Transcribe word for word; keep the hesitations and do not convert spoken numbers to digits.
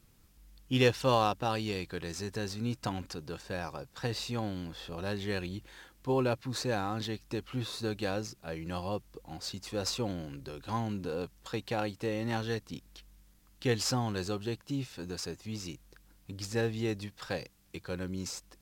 Il est fort à parier que les États-Unis tentent de faire pression sur l'Algérie pour la pousser à injecter plus de gaz à une Europe en situation de grande précarité énergétique. Quels sont les objectifs de cette visite? Xavier Dupré, économiste